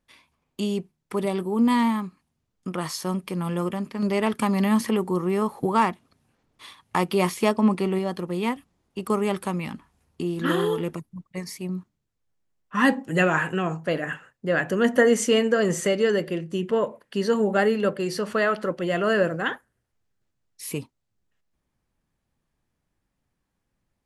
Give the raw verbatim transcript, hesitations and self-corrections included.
y por alguna razón que no logro entender, al camionero se le ocurrió jugar a que hacía como que lo iba a atropellar y corría el camión y lo ¡Ah! le pasó por encima. Ay, ya va, no, espera, ya va. ¿Tú me estás diciendo en serio de que el tipo quiso jugar y lo que hizo fue atropellarlo de verdad? Sí,